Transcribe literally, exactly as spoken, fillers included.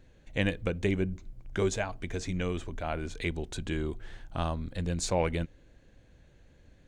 in it, but David goes out because he knows what God is able to do. Um, and then Saul again